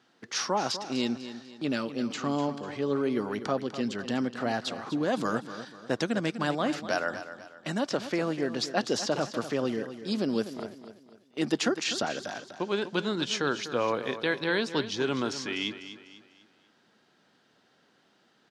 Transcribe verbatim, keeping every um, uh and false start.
trust in, you know, in Trump or Hillary or Republicans or Democrats or whoever, that they're going to make my life better. And that's a failure. That's a setup for failure, even with in the church side of that. But within the church, though, it, there there is legitimacy